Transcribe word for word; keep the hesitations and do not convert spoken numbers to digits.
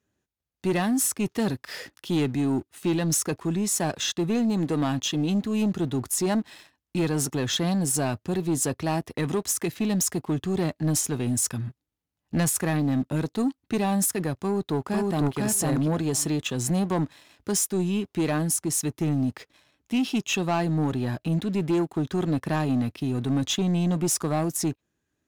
Piranski trg, ki je bil filmska kulisa številnim domačim in tujim produkcijam, je razglašen za prvi zaklad evropske filmske kulture na Slovenskem. Na skrajnem rtu piranskega polotoka, tam kjer se morje sreča z nebom, pa stoji piranski svetilnik, tihi čuvaj morja in tudi del kulturne krajine, ki jo domačini in obiskovalci